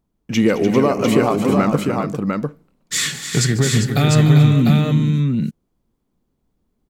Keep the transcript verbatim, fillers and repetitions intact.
Did you get over you that? Get if you have to remember, if you have to remember. That's a good question. Um, um,